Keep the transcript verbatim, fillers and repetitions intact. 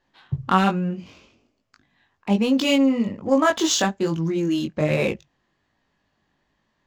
Um, I think in well, not just Sheffield really, but